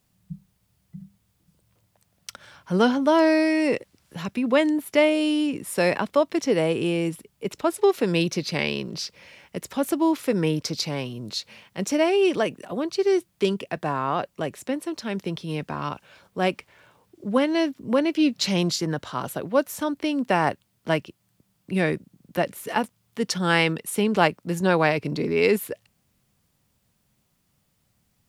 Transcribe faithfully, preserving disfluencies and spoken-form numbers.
Hello, hello. Happy Wednesday. So, our thought for today is it's possible for me to change. It's possible for me to change. And today, like, I want you to think about, like, spend some time thinking about, like, when have, when have you changed in the past? Like, what's something that, like, you know, that's at the time seemed like there's no way I can do this.